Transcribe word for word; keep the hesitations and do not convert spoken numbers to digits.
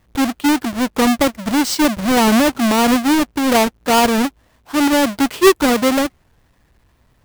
तुर्कीक भूकंपक दृश्य भयानक मानवीय पीड़ाक कारण हमरा दुखी क' देलक।